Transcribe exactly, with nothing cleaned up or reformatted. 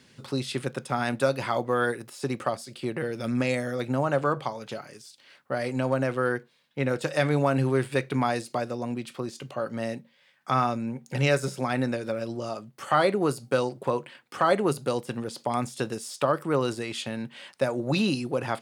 the police chief at the time, Doug Halbert, the city prosecutor, the mayor, like no one ever apologized, right? No one ever, you know, to everyone who was victimized by the Long Beach Police Department. Um, and he has this line in there that I love. Pride was built, quote, pride was built in response to this stark realization that we would have